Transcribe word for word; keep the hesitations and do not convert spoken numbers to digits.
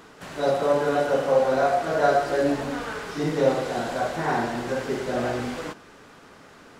Κατώτερα τα προγράμματα δεν συνδέονταν καθέναν με το